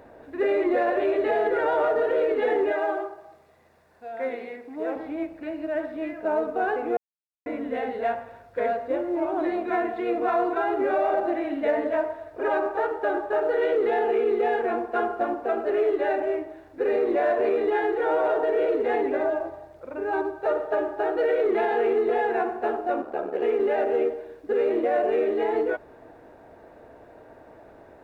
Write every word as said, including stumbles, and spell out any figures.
Kaip mažikai gražiai kalba drilelė, kaip simulai gražiai valgo drilelė, ram tam tam tam drilerilė, ram tam tam tam drileri, drilerilė, drilelė, ram tam tam tam drilerilė, ram tam tam tam drileri, drilerilė.